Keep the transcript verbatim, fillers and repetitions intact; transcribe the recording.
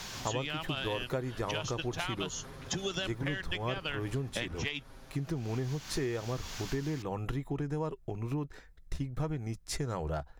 আমার কিছু দরকারি জামা কাপড় ছিল যেগুলো ধোয়ার প্রয়োজন ছিল, কিন্তু মনে হচ্ছে আমার হোটেলে লন্ড্রি করে দেওয়ার অনুরোধ ঠিকভাবে নিচ্ছে না ওরা।